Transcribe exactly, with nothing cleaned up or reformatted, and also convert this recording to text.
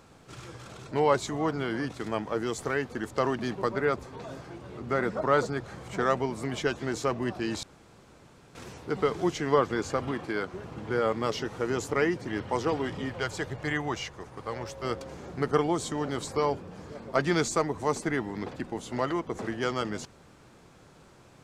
Ну а сегодня, видите, нам авиастроители второй день подряд дарят праздник. Вчера было замечательное событие. Это очень важное событие для наших авиастроителей, пожалуй, и для всех и перевозчиков, потому что на крыло сегодня встал один из самых востребованных типов самолетов региональный.